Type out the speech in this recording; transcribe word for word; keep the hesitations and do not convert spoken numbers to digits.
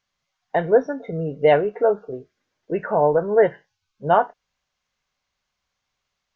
And listen to me very closely. We call them lifts, not